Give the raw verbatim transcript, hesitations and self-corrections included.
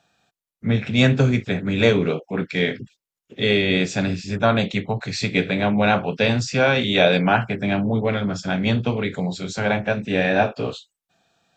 mil quinientos y tres mil euros, porque eh, se necesitan equipos que sí, que tengan buena potencia y además que tengan muy buen almacenamiento, porque como se usa gran cantidad de datos,